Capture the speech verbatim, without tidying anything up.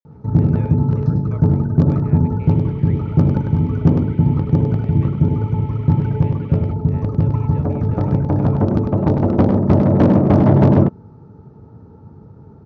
and those in recovery by advocating for free admission. Visit us at w w w dot